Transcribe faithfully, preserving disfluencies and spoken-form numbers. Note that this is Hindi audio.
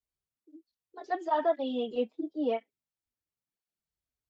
मतलब ज़्यादा नहीं है ये, ठीक ही है।